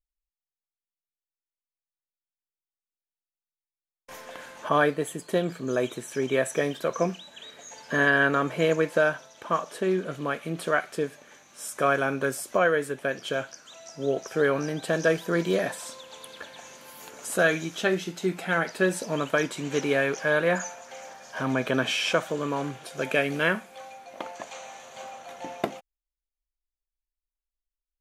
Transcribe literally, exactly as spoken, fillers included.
Hi, this is Tim from latest three D S games dot com, and I'm here with uh, part two of my interactive Skylanders Spyro's Adventure walkthrough on Nintendo three D S. So you chose your two characters on a voting video earlier, and we're going to shuffle them on to the game now.